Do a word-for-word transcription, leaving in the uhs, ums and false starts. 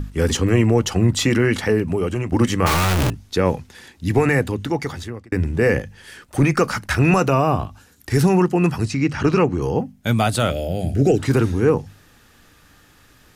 야, 저는 뭐 정치를 잘 뭐 여전히 모르지만 진짜 이번에 더 뜨겁게 관심을 갖게 됐는데 보니까 각 당마다 대선 후보를 뽑는 방식이 다르더라고요. 네, 맞아요. 뭐가 어떻게 다른 거예요?